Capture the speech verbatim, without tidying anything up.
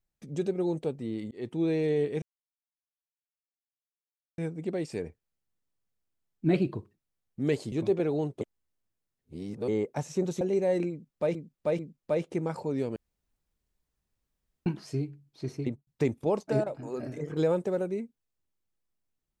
Yo te pregunto a ti, eh, ¿tú de, eres- de qué país eres? México. México. Yo te pregunto, y, no- eh, hace ciento cincuenta era el país, país, país que más jodió a México. Sí, sí, ¿Te, sí. ¿te Eh, importa? ¿O ¿Es eh, relevante para ti?